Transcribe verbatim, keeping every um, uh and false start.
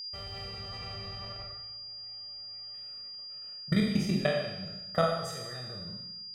BBC London பிரான்சை வழங்கும்